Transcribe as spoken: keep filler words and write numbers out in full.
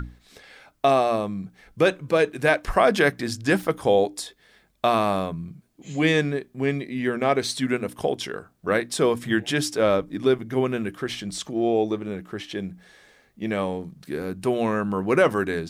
Um, but but that project is difficult um, when when you're not a student of culture, right? So if you're just uh, you live going into Christian school, living in a Christian, you know, uh, dorm or whatever it is,